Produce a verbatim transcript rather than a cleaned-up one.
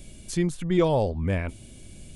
Seems to be all, man.